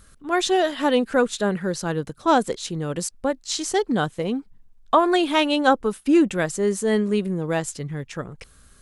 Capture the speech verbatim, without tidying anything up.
Marcia had encroached on her side of the closet, she noticed, but she said nothing, only hanging up a few dresses and leaving the rest in her trunk.